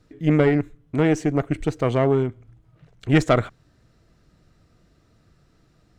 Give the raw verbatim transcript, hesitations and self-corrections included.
e-mail no jest jednak już przestarzały, jest archaiczny.